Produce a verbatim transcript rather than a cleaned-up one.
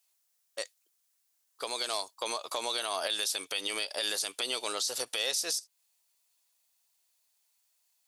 Eh, ¿Cómo que no? ¿Cómo, cómo que no? El desempeño, me- el desempeño con los F P S